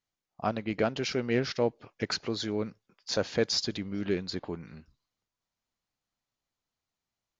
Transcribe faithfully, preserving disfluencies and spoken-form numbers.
Eine gigantische Mehlstaubexplosion zerfetzte die Mühle in Sekunden.